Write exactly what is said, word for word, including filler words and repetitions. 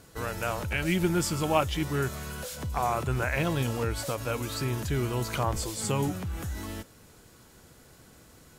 right now. And even this is a lot cheaper uh, than the Alienware stuff that we've seen too, those consoles. So